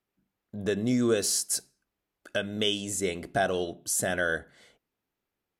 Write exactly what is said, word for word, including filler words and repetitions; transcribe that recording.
the newest amazing pedal center